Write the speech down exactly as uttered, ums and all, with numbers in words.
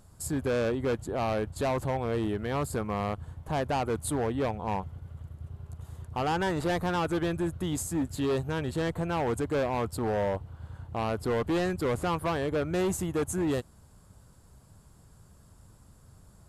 市的一个呃交通而已，没有什么太大的作用哦。好啦，那你现在看到这边这是第四街，那你现在看到我这个哦左啊、呃、左边左上方有一个 Macy 的字眼。